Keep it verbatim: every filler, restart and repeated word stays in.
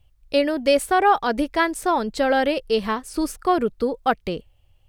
ଏଣୁ ଦେଶର ଅଧିକାଂଶ ଅଞ୍ଚଳରେ ଏହା ଶୁଷ୍କ ଋତୁ ଅଟେ ।